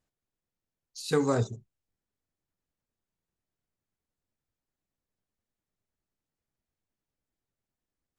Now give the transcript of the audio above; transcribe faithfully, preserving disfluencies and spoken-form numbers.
Selvagem.